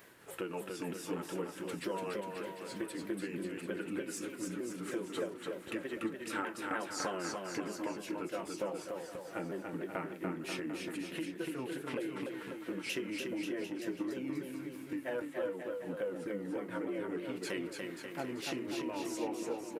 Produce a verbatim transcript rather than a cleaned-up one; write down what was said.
Do not seem to drive. It's a bit inconvenient, but at least the filter. Give it a good tap outside to the dust off, and then put it back in the machine. If you keep the filter clean, the machine will be able to breathe, the airflow will go through, you won't have any overheating, and the machine will last longer.